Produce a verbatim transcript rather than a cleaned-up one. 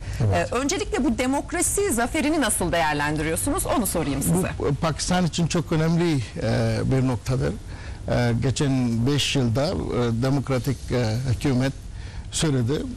Evet. Ee, öncelikle bu demokrasi zaferini nasıl değerlendiriyorsunuz? Onu sorayım size. Bu Pakistan için çok önemli e, bir noktadır. E, geçen beş yılda e, demokratik e, hükümet sürdü.